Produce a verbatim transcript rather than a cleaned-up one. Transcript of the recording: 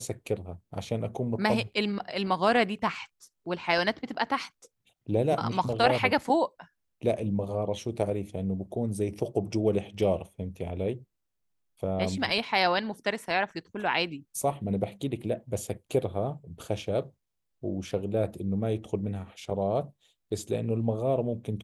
اسكرها عشان اكون ما مطمن. هي الم- المغارة دي تحت والحيوانات بتبقى تحت. لا لا ما ما مش اختار حاجة مغارة. فوق. لا المغارة شو تعريفها؟ انه بكون زي ثقب جوا الحجار، فهمتي علي؟ ف ماشي، ما أي حيوان مفترس هيعرف يدخله عادي. صح، ما انا بحكي لك لا بسكرها بخشب وشغلات انه ما يدخل منها حشرات، بس لانه المغارة ممكن